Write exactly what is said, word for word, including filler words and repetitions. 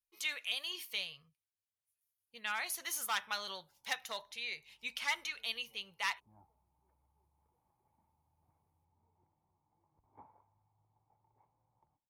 do anything, you know? So this is like my little pep talk to you. You can do anything that... Yeah.